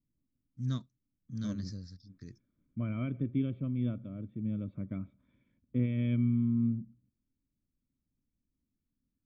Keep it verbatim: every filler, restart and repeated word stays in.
No, no en Ok. Assassin's Creed. Bueno, a ver, te tiro yo mi dato, a ver si me lo sacás. Em,